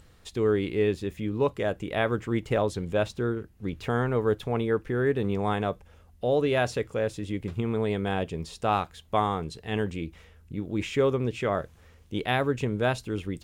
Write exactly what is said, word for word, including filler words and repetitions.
story is if you look at the average retail's investor return over a twenty-year period and you line up all the asset classes you can humanly imagine, stocks, bonds, energy, you, we show them the chart. The average investor's return